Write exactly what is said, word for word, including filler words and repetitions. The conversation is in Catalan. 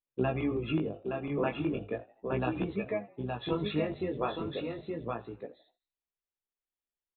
La biologia, la biologia, la química, la, la física i la són ciències bàsiques. Són ciències bàsiques.